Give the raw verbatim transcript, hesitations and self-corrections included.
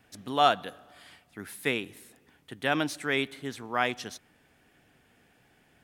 his blood through faith to demonstrate his righteousness.